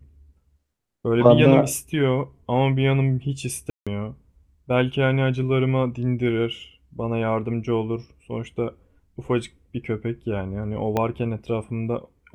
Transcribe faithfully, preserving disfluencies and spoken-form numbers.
Böyle bir yanım Valla istiyor ama bir yanım hiç istemiyor. Belki hani acılarıma dindirir, bana yardımcı olur. Sonuçta ufacık bir köpek yani. Hani o varken etrafımda